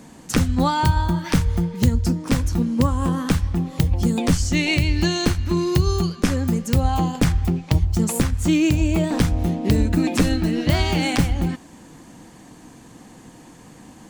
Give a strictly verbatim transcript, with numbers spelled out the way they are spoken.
Dis-moi, viens tout contre moi, viens lécher le bout de mes doigts, viens sentir le goût de mes lèvres.